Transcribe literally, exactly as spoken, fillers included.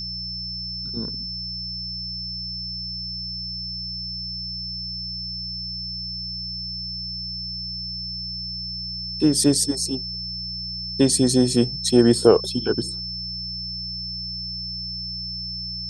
Mm. Sí, sí, sí, sí. Sí, sí, sí, sí. Sí he visto, sí lo he visto.